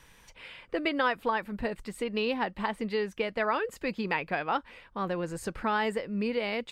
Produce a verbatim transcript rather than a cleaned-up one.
The midnight flight from Perth to Sydney had passengers get their own spooky makeover, while there was a surprise mid-air